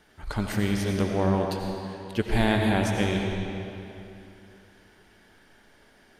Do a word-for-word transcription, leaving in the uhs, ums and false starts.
countries in the world. Japan has a